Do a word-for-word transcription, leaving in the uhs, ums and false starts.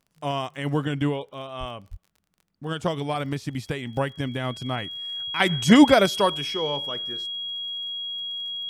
uh, and we're gonna do a uh, we're gonna talk a lot of Mississippi State and break them down tonight. I do got to start the show off like this.